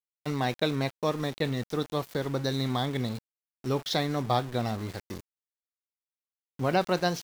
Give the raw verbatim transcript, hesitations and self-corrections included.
Michael મેકકોર્મેકે નેતૃત્વ ફેરબદલની માંગને લોકશાહીનો ભાગ ગણાવી હતી. વડાપ્રધાન